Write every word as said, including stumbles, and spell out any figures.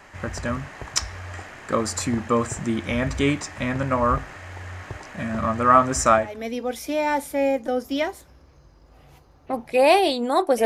redstone. Goes to both the AND gate and the NOR. And on the, around this side. Me divorcié hace dos días. Ok, no, pues